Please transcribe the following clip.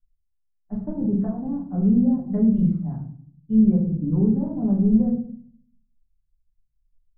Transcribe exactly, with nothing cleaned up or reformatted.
Està dedicada a l'illa d'Eivissa, illa pitiüsa de les Illes